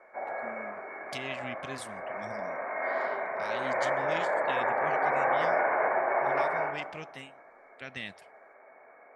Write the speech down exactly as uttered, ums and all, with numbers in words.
com queijo e presunto, normal. Aí de noite, depois da academia, rolava um whey protein pra dentro.